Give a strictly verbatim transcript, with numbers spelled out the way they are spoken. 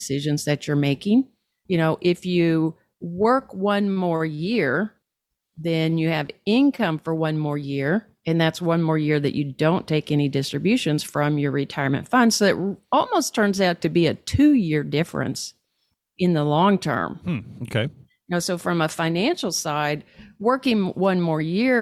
decisions that you're making. You know, if you work one more year, then you have income for one more year. And that's one more year that you don't take any distributions from your retirement fund. So it almost turns out to be a two-year difference in the long term. Hmm, okay. You know, so from a financial side, working one more year